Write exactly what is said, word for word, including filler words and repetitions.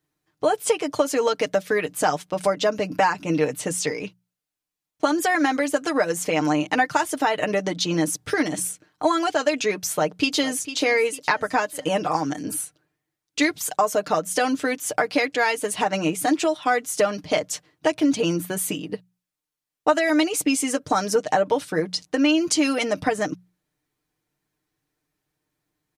But let's take a closer look at the fruit itself before jumping back into its history. Plums are members of the rose family and are classified under the genus Prunus, along with other drupes like peaches, like peaches cherries, peaches, apricots, peaches. and almonds. Drupes, also called stone fruits, are characterized as having a central hard stone pit that contains the seed. While there are many species of plums with edible fruit, the main two in the present